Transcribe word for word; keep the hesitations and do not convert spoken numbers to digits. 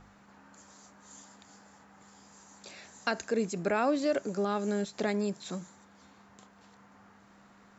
открыть браузер главную страницу